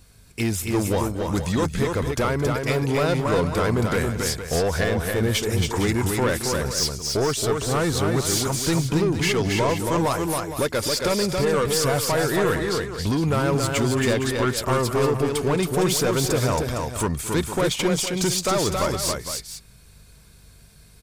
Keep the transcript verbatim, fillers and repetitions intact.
is the one with your pick of diamond and lab-grown diamond beds, all hand-finished and graded for excellence. Or surprise her with something blue she'll love for life, like a stunning pair of sapphire earrings. Blue Nile's jewelry experts are available twenty-four seven to help, from fit questions to style advice.